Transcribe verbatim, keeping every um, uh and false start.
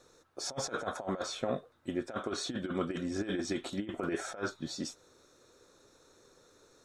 Sans cette information, il est impossible de modéliser les équilibres des phases du système.